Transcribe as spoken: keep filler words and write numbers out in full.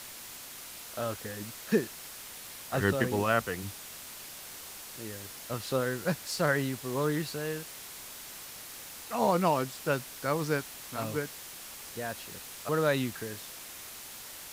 Okay. I heard people you. laughing. Yeah, I'm sorry. sorry, you. What were you saying? Oh no, it's that. That was it. I'm oh. good. Gotcha. What about you, Chris?